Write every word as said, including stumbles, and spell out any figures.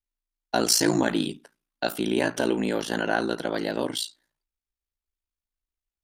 El seu marit, afiliat a la Unió General de Treballadors